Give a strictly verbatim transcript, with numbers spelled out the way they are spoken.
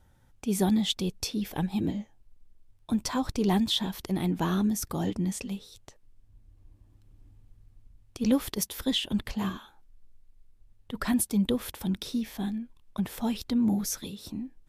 Die Sonne steht tief am Himmel und taucht die Landschaft in ein warmes, goldenes Licht. Die Luft ist frisch und klar. Du kannst den Duft von Kiefern und feuchtem Moos riechen